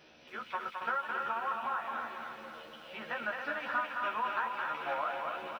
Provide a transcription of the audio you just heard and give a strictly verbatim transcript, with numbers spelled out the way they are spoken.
You can serve the Lord fire. He's in the city hospital accident ward.